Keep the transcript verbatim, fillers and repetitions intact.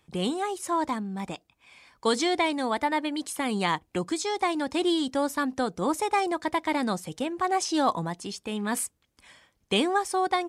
恋愛相談まで、ごじゅう代の渡辺美樹さんやろくじゅう代のテリー伊藤さんと同世代の方からの世間話をお待ちしています。電話相談